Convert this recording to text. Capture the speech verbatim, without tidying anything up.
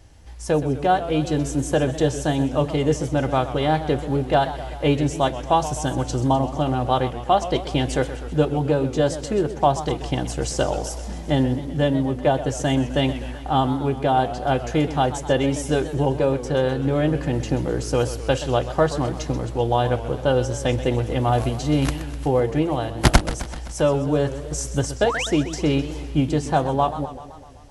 So we've got agents, instead of just saying, okay, this is metabolically active, we've got agents like Prostacent, which is a monoclonal antibody to prostate cancer, that will go just to the prostate cancer cells. And then we've got the same thing. Um, we've got uh, triotide studies that will go to neuroendocrine tumors, so especially like carcinoid tumors will light up with those. The same thing with M I B G for adrenal adenomas. So with the SPECT C T, you just have a lot more